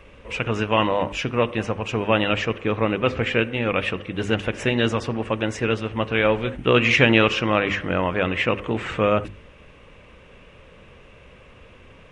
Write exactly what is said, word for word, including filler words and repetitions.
Przekazywano trzykrotnie zapotrzebowanie na środki ochrony bezpośredniej oraz środki dezynfekcyjne z zasobów Agencji Rezerw Materiałowych. Do dzisiaj nie otrzymaliśmy omawianych środków.